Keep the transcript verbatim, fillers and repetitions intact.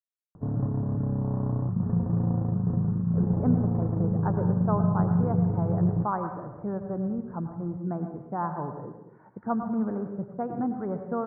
It was implicated as it was sold by G S K and Pfizer, two of the new company's major shareholders. The company released a statement reassuring